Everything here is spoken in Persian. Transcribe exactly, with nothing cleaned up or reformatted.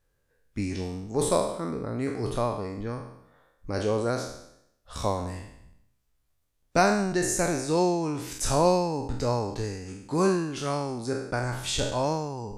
بیرون. وساق هم به معنی اتاق، اینجا مجاز است خانه. بند سر زلف تاب داده، گل را ز بنفشه آب